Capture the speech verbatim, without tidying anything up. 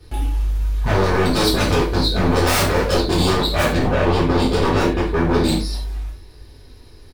However, this method is unreliable as videos are invariably edited before release.